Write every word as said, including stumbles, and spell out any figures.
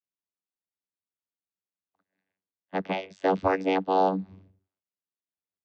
Okay, so for example